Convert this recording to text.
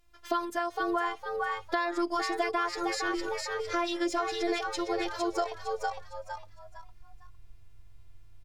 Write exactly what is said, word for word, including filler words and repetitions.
放在户外，但如果是在大城市里，他一个小时之内就会被偷走。